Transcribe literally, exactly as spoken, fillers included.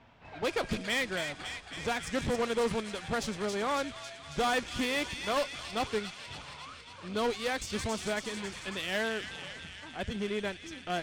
Wake up command grab. Zach's good for one of those when the pressure's really on. Dive kick. Nope, nothing. No E X, just wants Zach in the, in the air. I think he needed an uh,